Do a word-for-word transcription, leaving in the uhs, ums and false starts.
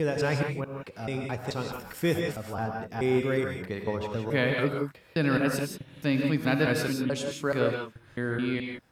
That's actually when uh, I think on fifth of lad at eighth grade. Okay, okay. Interesting. Think we found that as a